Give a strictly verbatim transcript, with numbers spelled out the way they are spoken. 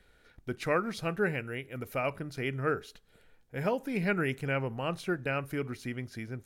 The Chargers' Hunter Henry and the Falcons' Hayden Hurst. A healthy Henry can have a monster downfield receiving season